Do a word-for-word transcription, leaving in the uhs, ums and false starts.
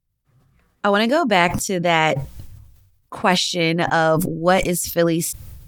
I want to go back to that question of what is Philly's